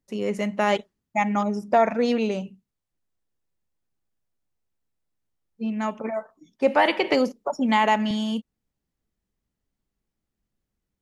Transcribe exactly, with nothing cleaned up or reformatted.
Sí, de sentada. Ya no, eso está horrible. Sí, no, pero qué padre que te guste cocinar. A mí